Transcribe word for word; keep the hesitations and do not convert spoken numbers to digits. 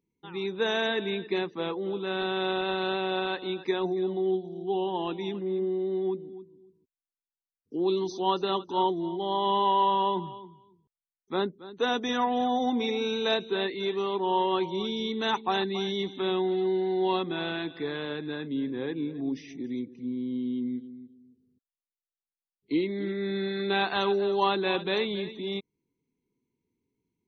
بذلك فأولئك هم الظالمون. قل صدق الله. فاتبعوا ملة إبراهيم حنيفا وما كان من المشركين. إن أول بيت